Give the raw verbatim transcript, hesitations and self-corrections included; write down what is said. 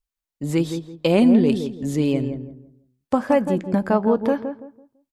sich ähnlich sehen, походить на кого-то,